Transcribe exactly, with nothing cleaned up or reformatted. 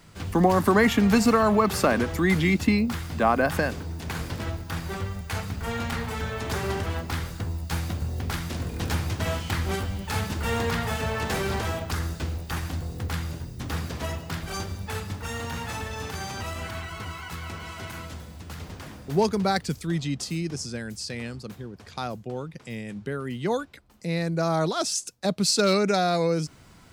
For more information, visit our website at three G T dot F M. Welcome back to three G T. This is Aaron Sams. I'm here with Kyle Borg and Barry York. And our last episode uh, was